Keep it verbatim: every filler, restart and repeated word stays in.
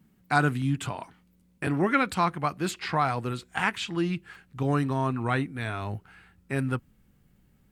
out of Utah. And we're going to talk about this trial that is actually going on right now and the